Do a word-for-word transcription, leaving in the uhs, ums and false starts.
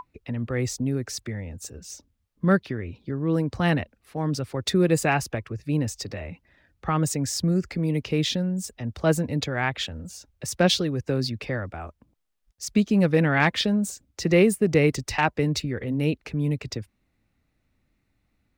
and embrace new experiences. Mercury, your ruling planet, forms a fortuitous aspect with Venus today, promising smooth communications and pleasant interactions, especially with those you care about. Speaking of interactions, today's the day to tap into your innate communicative